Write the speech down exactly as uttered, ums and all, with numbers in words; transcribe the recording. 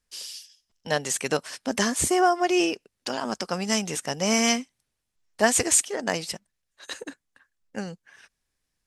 なんですけど、まあ男性はあまりドラマとか見ないんですかね。男性が好きな内容じゃん。うん。